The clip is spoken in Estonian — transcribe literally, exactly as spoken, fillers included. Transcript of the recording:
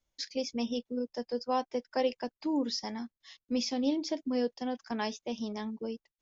musklis mehi kujutatud vaat et karikatuursena, mis on ilmselt mõjutanud ka naiste hinnanguid.